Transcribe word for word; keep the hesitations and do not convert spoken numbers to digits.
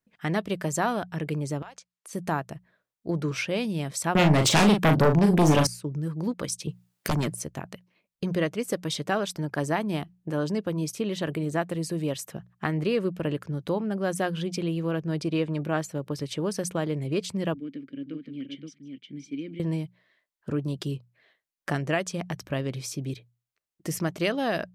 Она приказала организовать, цитата, «удушение в самом начале подобных безрассудных глупостей». Конец цитаты. Императрица посчитала, что наказание должны понести лишь организаторы изуверства. Андрея выпороли кнутом на глазах жителей его родной деревни Братство, после чего сослали на вечные работы в городок Нерчинск, на серебряные рудники. Кондратия отправили в Сибирь. Ты смотрела